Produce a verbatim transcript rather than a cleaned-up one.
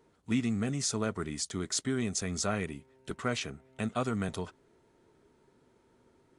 leading many celebrities to experience anxiety, depression, and other mental